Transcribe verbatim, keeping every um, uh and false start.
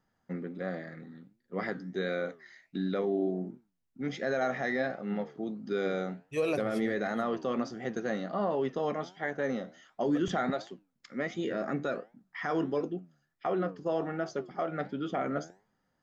أقسم بالله يعني الواحد آه، لو مش قادر على حاجة المفروض آه، يقول لك تمام مش يبعد عنها ويطور نفسه في حتة تانية، اه ويطور نفسه في حاجة تانية أو يدوس على نفسه. ماشي، آه، أنت حاول برضو، حاول إنك تطور من نفسك وحاول إنك تدوس على نفسك.